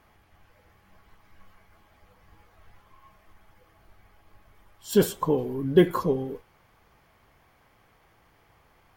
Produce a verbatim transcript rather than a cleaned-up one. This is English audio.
Cisco, Nickel